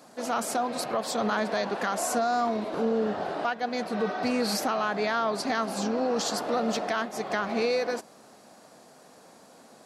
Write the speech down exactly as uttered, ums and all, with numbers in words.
A ação dos profissionais da educação, o pagamento do piso salarial, os reajustes, plano de cargos e carreiras.